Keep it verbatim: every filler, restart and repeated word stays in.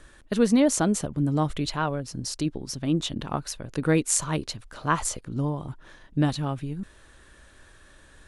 It was near sunset when the lofty towers and steeples of ancient Oxford, the great site of classic lore, met our view.